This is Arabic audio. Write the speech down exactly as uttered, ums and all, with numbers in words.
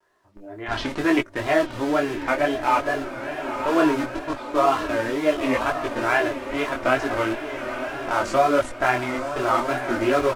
يعني عشان كده الاجتهاد هو الحاجة الأعدل، هو اللي بيدي فرصة حقيقية لأي حد في العالم، أي حد عايز يتغير، سواء في التعليم، في العمل، في الرياضة.